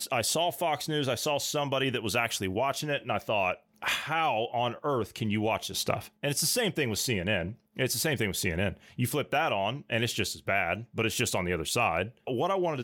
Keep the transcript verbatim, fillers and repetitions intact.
I saw Fox News. I saw somebody that was actually watching it, and I thought, how on earth can you watch this stuff? And it's the same thing with C N N. It's the same thing with C N N. You flip that on, and it's just as bad, but it's just on the other side. What I wanted